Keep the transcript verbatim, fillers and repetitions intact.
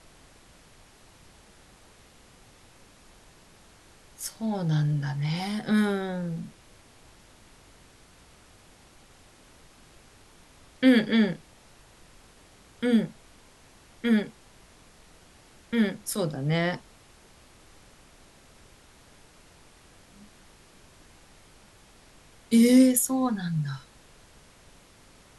そうなんだね。うん。うんうん。うん。うん。うん。そうだね。ええ、そうなんだ。